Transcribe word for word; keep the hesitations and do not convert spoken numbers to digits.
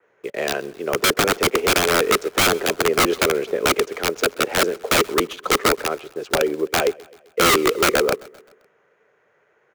And, you know, they're going to take a hit on it. It's a foreign company, and they just don't understand. Like, it's a concept that hasn't quite reached cultural consciousness. Why you would buy a, like a,